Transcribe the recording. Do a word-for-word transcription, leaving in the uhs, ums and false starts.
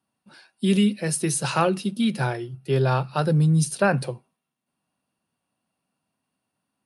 Ili estis haltigitaj de la administranto.